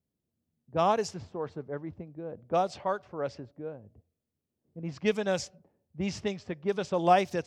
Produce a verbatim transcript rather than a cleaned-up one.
God is the source of everything good. God's heart for us is good. And He's given us these things to give us a life that's